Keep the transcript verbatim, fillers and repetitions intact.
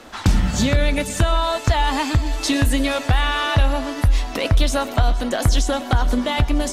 You're a good soldier, choosing your battle. Pick yourself up and dust yourself off and back in the